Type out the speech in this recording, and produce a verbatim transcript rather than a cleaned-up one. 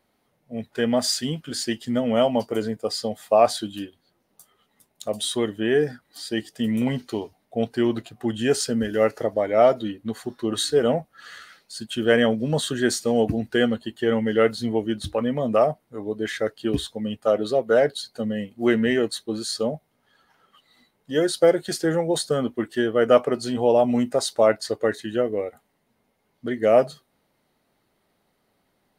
um tema simples, sei que não é uma apresentação fácil de absorver, sei que tem muito conteúdo que podia ser melhor trabalhado e no futuro serão. Se tiverem alguma sugestão, algum tema que queiram melhor desenvolvidos, podem mandar. Eu vou deixar aqui os comentários abertos e também o e-mail à disposição. E eu espero que estejam gostando, porque vai dar para desenrolar muitas partes a partir de agora. Obrigado.